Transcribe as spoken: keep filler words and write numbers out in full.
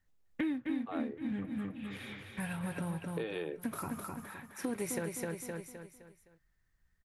うんうんうんはい。うんうんうん。なるほど。ええなんか、そうですよ、ですよ、ですよ。